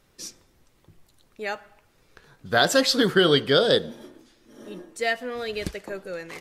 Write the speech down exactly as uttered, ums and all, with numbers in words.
Yep. That's actually really good. You definitely get the cocoa in there.